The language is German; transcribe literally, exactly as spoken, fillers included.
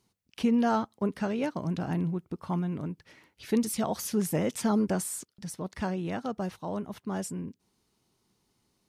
Kinder und Karriere unter einen Hut bekommen. Und ich finde es ja auch so seltsam, dass das Wort Karriere bei Frauen oftmals ein